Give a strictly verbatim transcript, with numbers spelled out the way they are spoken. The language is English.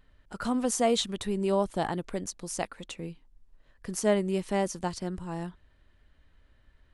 A conversation between the author and a principal secretary, concerning the affairs of that empire.